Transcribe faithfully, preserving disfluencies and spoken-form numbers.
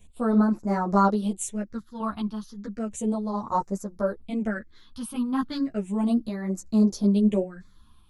For a month now, Bobby had swept the floor and dusted the books in the law office of Bert and Bert, to say nothing of running errands and tending door.